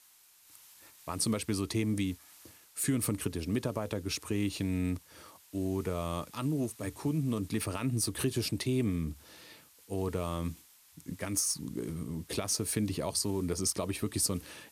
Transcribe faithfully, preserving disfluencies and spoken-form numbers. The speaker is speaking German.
Waren zum Beispiel so Themen wie Führen von kritischen Mitarbeitergesprächen oder Anruf bei Kunden und Lieferanten zu kritischen Themen. Oder ganz klasse finde ich auch so, und das ist, glaube ich, wirklich so ein